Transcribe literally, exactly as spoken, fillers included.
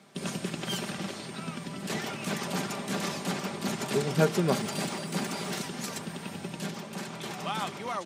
Halt zu machen. Wow, you are